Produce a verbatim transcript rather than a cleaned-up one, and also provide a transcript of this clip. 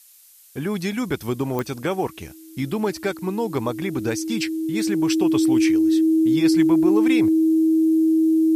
Люди любят выдумывать отговорки и думать, как много могли бы достичь, если бы что-то случилось, если бы было время.